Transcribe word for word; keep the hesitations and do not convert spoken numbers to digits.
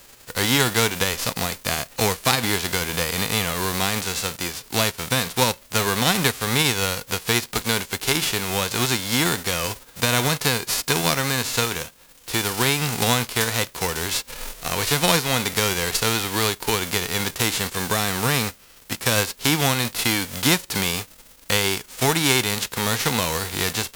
a year ago today, something like that, or five years ago today, and it, you know, it reminds us of these life events. Well, the reminder for me, the, the Facebook notification was, it was a year ago that I went to Stillwater, Minnesota, to the Ring Lawn Care headquarters, uh, which I've always wanted to go there, so it was really cool to get an invitation from Brian Ring, because he wanted to gift me a forty-eight inch commercial mower. He had just